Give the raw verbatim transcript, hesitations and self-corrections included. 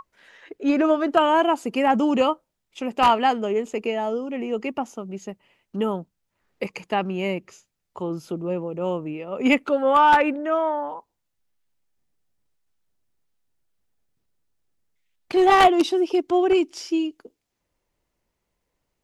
Y en un momento agarra, se queda duro. Yo le estaba hablando y él se queda duro. Y le digo, ¿qué pasó? Me dice, no, es que está mi ex con su nuevo novio. Y es como, ¡ay, no! Claro, y yo dije, pobre chico.